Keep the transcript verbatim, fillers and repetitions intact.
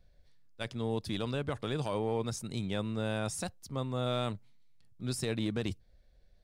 Det er ikke noe tvil om det. Bjartalid har jo nesten ingen uh, sett, men uh, du ser de merittene